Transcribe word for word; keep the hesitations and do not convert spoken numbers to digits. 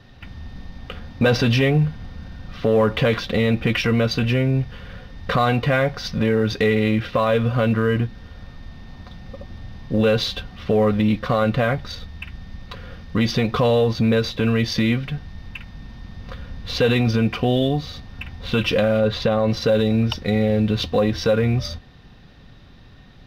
Messaging, for text and picture messaging. Contacts, there's a five hundred list for the contacts. Recent calls, missed and received. Settings and tools, such as sound settings and display settings.